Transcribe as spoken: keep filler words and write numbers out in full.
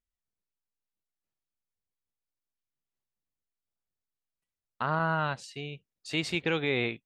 Ah, sí. Sí, sí, creo que,